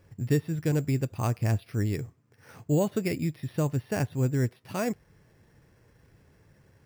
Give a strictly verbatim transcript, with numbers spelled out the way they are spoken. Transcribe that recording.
this is going to be the podcast for you. We'll also get you to self-assess whether it's time